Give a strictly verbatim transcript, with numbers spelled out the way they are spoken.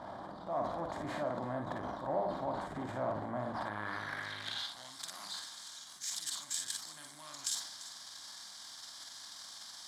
Da, pot fi și argumente pro, pot fi și argumente contra. Știți cum se spune, mulți